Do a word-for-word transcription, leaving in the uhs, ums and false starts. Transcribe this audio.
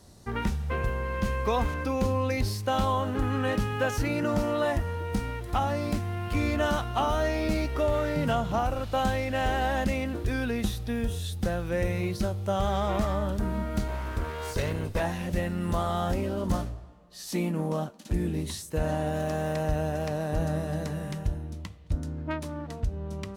Kohtuullista on, että sinulle aikina aikoina hartain äänin ylistystä veisataan. Sen tähden maailma sinua ylistää.